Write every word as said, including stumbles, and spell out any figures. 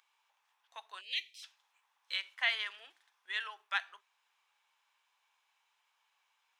koko nit e kaye mum welo baɗɗo